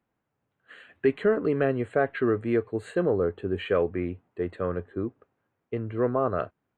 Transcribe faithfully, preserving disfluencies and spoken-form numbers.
They currently manufacture a vehicle similar to the Shelby Daytona Coupe in Dromana.